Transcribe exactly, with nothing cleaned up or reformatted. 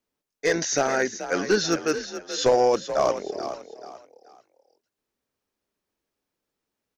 Inside Elizabeth saw Donald.